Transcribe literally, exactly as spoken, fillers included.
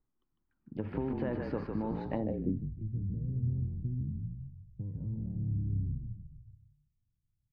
The full text of most N F T